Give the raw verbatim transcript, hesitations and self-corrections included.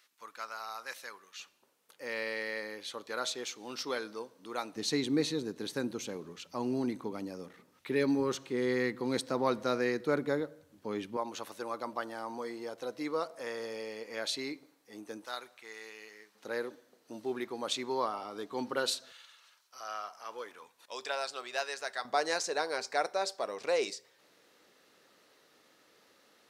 por cada dez euros. Eh, sortearase eso, un sueldo durante seis meses de trescentos euros a un único gañador. Creemos que con esta volta de tuerca pois vamos a facer unha campaña moi atractiva e, e así e intentar que traer un público masivo a, de compras a, a Boiro. Outra das novidades da campaña serán as cartas para os reis.